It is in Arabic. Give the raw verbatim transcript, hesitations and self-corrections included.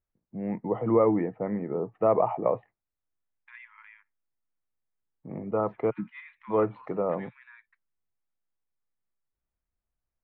و- وحلو أوي يعني، فاهم؟ يبقى في دهب أحلى أصلا. ايوه ايوه. يعني دهب كده، طب ايه انتوا فايبس هتقضوا كام كده. يوم هناك؟